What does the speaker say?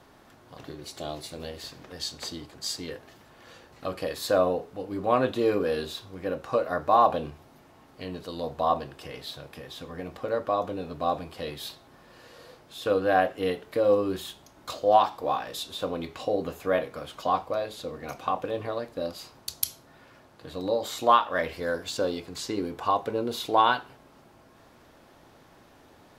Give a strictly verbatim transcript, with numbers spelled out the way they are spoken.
I'll do this down so nice, nice and see you can see it. Okay, so what we want to do is we're going to put our bobbin into the little bobbin case. Okay, so we're going to put our bobbin in the bobbin case so that it goes clockwise. So when you pull the thread, it goes clockwise. So we're going to pop it in here like this. There's a little slot right here, so you can see we pop it in the slot.